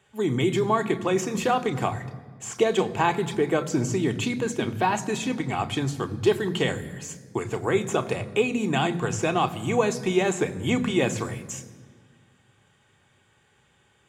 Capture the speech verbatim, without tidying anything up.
Every major marketplace and shopping cart. Schedule package pickups and see your cheapest and fastest shipping options from different carriers, with rates up to eighty-nine percent off U S P S and U P S rates.